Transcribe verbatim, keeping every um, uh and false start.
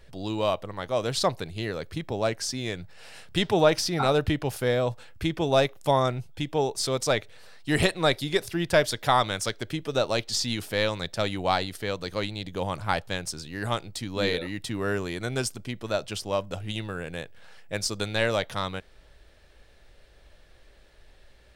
blew up, and I'm like, oh, there's something here. Like people like seeing, people like seeing other people fail. People like fun. People, so it's like you're hitting like you get three types of comments. Like the people that like to see you fail and they tell you why you failed. Like, oh, you need to go hunt high fences. Or you're hunting too late, yeah. or you're too early. And then there's the people that just love the humor in it, and so then they're like comment.